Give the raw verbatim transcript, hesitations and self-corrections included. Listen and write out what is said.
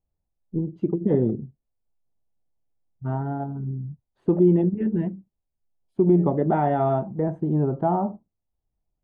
Nhưng chị có thể à, Subin em biết đấy. Subin có cái bài uh, Dancing in the Dark.